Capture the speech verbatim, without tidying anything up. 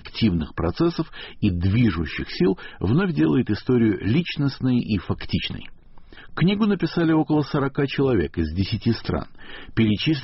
активных процессов и движущих сил вновь делает историю личностной и фактичной. Книгу написали около сорока человек из десяти стран. Перечислить